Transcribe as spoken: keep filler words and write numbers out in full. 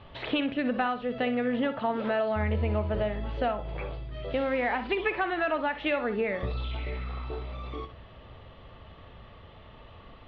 came through the Bowser thing. There was no Comet Medal or anything over there. So, came over here. I think the Comet Medal is actually over here.